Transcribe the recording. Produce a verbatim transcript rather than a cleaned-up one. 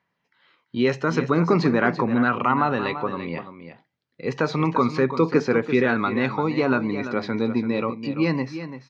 Y estas se pueden considerar como una rama de la economía. Estas son un concepto que se refiere al manejo y a la administración del dinero y bienes.